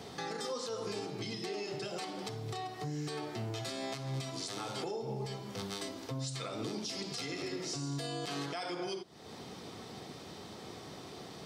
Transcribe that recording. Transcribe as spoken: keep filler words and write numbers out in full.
розовым билетом в знакомую страну чудес, как будто